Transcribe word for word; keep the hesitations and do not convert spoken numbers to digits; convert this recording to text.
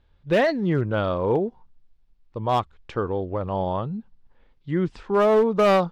Then, you know," the Mock Turtle went on, "you throw the